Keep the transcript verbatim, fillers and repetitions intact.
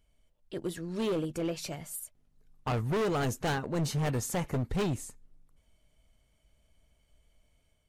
It was really delicious. I realised that when she had a second piece.